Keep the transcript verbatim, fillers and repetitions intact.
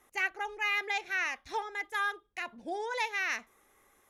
จากโรงแรมเลยค่ะโทรมาจองกับฮูเลยค่ะ